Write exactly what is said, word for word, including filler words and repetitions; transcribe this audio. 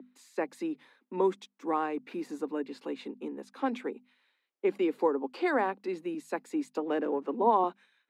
sexy, most dry pieces of legislation in this country. If the Affordable Care Act is the sexy stiletto of the law,